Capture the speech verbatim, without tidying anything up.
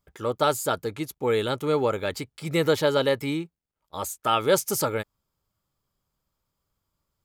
फाटलो तास जातकीच पळयलां तुवें वर्गाची कितें दशा जाल्या ती? अस्ताव्यस्त सगळें!